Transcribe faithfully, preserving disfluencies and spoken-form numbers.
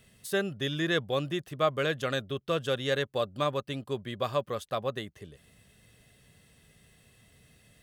ହୁସେନ୍ ଦିଲ୍ଲୀରେ ବନ୍ଦୀ ଥିବାବେଳେ ଜଣେ ଦୂତ ଜରିଆରେ ପଦ୍ମାବତୀଙ୍କୁ ବିବାହ ପ୍ରସ୍ତାବ ଦେଇଥିଲେ ।